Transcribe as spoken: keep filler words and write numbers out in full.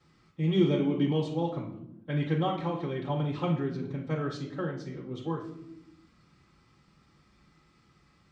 He knew that it would be most welcome, and he could not calculate how many hundreds in Confederacy currency it was worth.